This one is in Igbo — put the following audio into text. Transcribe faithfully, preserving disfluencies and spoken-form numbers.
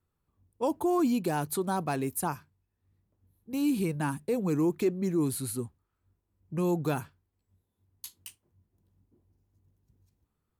Oke oyi ga-atụ n'abalị taa n'ihi na e nwere oke mmiri ozuzo n'oge a.